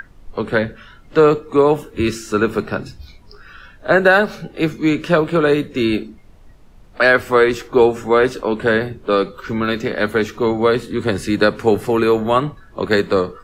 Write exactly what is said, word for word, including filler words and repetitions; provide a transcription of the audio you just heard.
Okay, the growth is significant. And then if we calculate the average growth rate, okay, the cumulative average growth rate, you can see that portfolio one, okay, the